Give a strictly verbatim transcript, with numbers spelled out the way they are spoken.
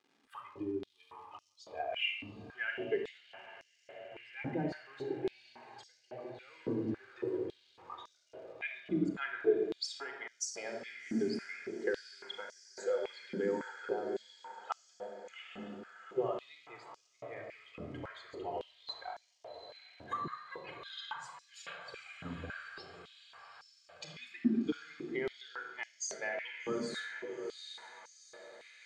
funny dude with a mustache. Yeah, I can picture that. Was that guy supposed to be Inspector Clouseau or was it different mustache? I think he was kind of a straight man stand because the character of Inspector Clouseau wasn't available for that. Well, I think his head was twice as tall as this guy. Do you think that the Panther and Snaggle was